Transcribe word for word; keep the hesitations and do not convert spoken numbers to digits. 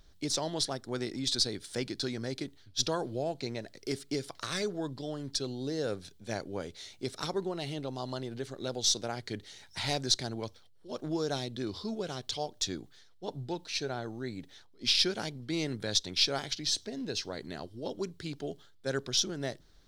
it's almost like what they used to say, fake it till you make it. Start walking. And if, if I were going to live that way, if I were going to handle my money at a different level so that I could have this kind of wealth, what would I do? Who would I talk to? What book should I read? Should I be investing? Should I actually spend this right now? What would people that are pursuing that